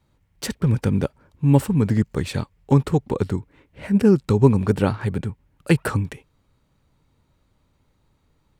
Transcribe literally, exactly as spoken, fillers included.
ꯆꯠꯄ ꯃꯇꯝꯗ ꯃꯐꯝ ꯑꯗꯨꯒꯤ ꯄꯩꯁꯥ ꯑꯣꯟꯊꯣꯛꯄ ꯑꯗꯨ ꯍꯦꯟꯗꯜ ꯇꯧꯕ ꯉꯝꯒꯗ꯭ꯔꯥ ꯍꯥꯏꯕꯗꯨ ꯑꯩ ꯈꯪꯗꯦ꯫